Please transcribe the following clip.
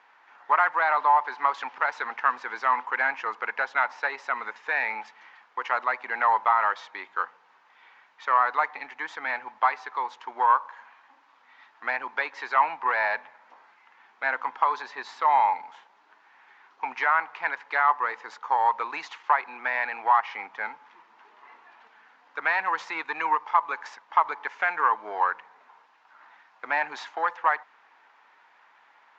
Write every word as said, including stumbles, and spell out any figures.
What I've rattled off is most impressive in terms of his own credentials, but it does not say some of the things which I'd like you to know about our speaker. So I'd like to introduce a man who bicycles to work, a man who bakes his own bread, a man who composes his songs, whom John Kenneth Galbraith has called the least frightened man in Washington, the man who received the New Republic's Public Defender Award, the man whose forthright